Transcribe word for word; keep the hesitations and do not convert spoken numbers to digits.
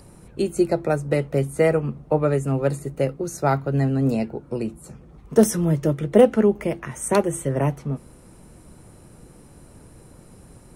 I Cicaplast B pet serum obavezno uvrstite u svakodnevnu njegu lica. To su moje tople preporuke, a sada se vratimo